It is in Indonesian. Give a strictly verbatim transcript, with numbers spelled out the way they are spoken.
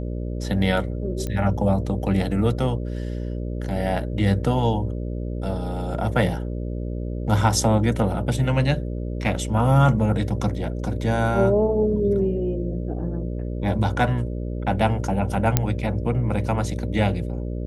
Senior senior aku waktu kuliah dulu tuh kayak dia tuh eh, apa ya, nge-hustle gitu lah, apa sih namanya, kayak semangat banget itu kerja kerja Oh iya, iya, iya. kayak bahkan kadang kadang-kadang weekend pun mereka masih kerja gitu.